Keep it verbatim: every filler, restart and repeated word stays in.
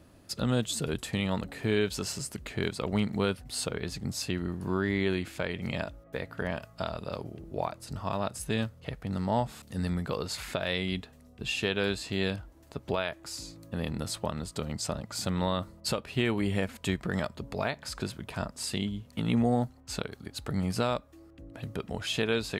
image. So turning on the curves, this is the curves I went with. So as you can see, we're really fading out background, uh, the whites and highlights there, capping them off. And then we got this fade, the shadows here, the blacks, and then this one is doing something similar. So up here we have to bring up the blacks because we can't see anymore. So let's bring these up, a bit more shadows so